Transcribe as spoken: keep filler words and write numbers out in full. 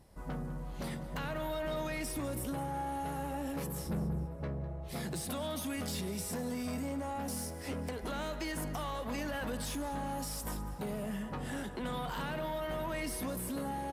I don't wanna waste what's left. The storms we chase are leading us, and love is all we'll ever trust. Yeah, no, I don't wanna waste what's left.